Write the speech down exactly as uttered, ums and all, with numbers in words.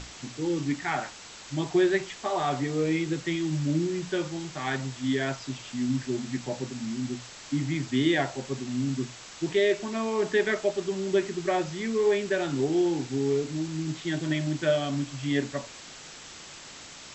e tudo. E, cara, uma coisa que te falava, eu ainda tenho muita vontade de assistir um jogo de Copa do Mundo e viver a Copa do Mundo. Porque quando eu teve a Copa do Mundo aqui do Brasil, eu ainda era novo, eu não, não tinha também muita, muito dinheiro para